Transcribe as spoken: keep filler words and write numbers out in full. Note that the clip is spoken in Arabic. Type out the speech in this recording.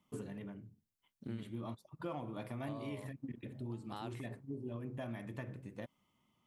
غالبا. مش امم. بيبقى مسكر، وبيبقى كمان ايه اه، خالي من اللاكتوز، ما فيهوش عارفه. لاكتوز لو انت معدتك بتتعب.